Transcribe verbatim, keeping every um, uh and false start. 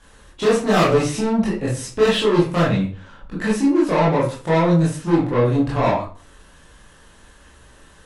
Just now they seemed especially funny because he was almost falling asleep while he talked.